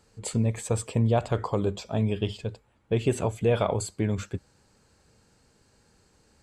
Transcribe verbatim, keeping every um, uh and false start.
Zunächst das Kenyatta College eingerichtet, welches auf Lehrerausbildung spezialisiert war.